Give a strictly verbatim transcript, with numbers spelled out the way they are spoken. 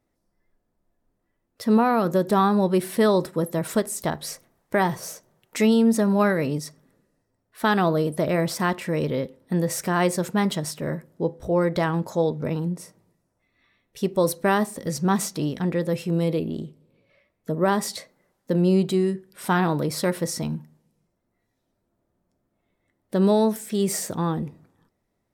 Tomorrow the dawn will be filled with their footsteps, breaths, dreams, and worries. Finally, the air saturated, and the skies of Manchester will pour down cold rains. People's breath is musty under the humidity, the rust, the mildew finally surfacing. The mole feasts on.